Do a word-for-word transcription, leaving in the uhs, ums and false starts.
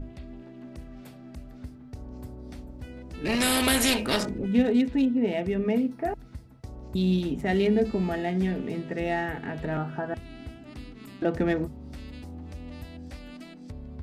No, más bien cosas. Yo, yo soy ingeniería biomédica y saliendo como al año entré a, a trabajar a lo que me gusta.